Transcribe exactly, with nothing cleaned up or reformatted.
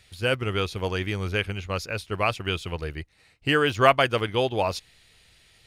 Zev ben Yosef Alevi and L'zecher Nishmas Esther Bas Rabbi Yosef Alevi. Here is Rabbi David Goldwasser.